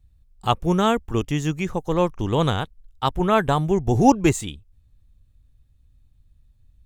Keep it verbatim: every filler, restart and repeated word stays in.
আপোনাৰ প্ৰতিযোগীসকলৰ তুলনাত আপোনাৰ দামবোৰ বহুত বেছি।